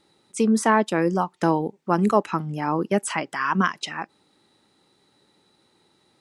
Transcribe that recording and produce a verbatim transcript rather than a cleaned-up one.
尖沙咀樂道搵個朋友一齊打麻雀